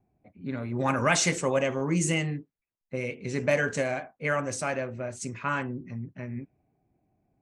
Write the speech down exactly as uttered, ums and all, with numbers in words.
you know, you want to rush it for whatever reason? Is it better to err on the side of uh, simcha and, and, and